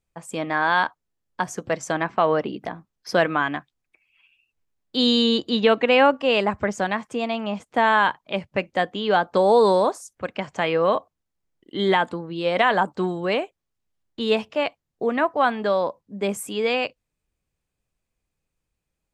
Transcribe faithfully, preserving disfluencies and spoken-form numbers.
relacionada a su persona favorita, su hermana. Y, y yo creo que las personas tienen esta expectativa, todos, porque hasta yo la tuviera, la tuve, y es que uno cuando decide